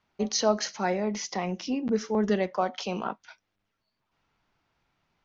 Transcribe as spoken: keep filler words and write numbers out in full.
The White Sox fired Stanky before the record came up.